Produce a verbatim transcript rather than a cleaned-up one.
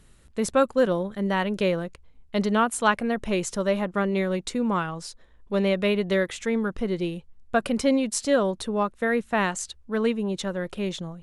They spoke little, and that in Gaelic, and did not slacken their pace till they had run nearly two miles, when they abated their extreme rapidity, but continued still to walk very fast, relieving each other occasionally.